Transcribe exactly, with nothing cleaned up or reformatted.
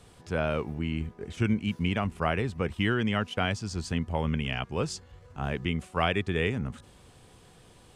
Uh, we shouldn't eat meat on Fridays, but here in the Archdiocese of Saint Paul in Minneapolis, uh, it being Friday today and the